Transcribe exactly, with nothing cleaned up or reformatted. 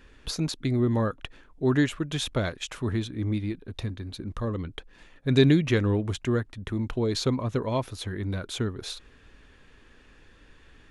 Absence being remarked, orders were dispatched for his immediate attendance in Parliament, and the new general was directed to employ some other officer in that service.